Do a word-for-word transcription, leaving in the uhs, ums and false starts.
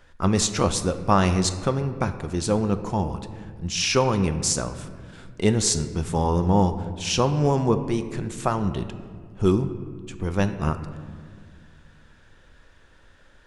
I mistrust that by his coming back of his own accord and showing himself innocent before them all, someone would be confounded. Who, to prevent that?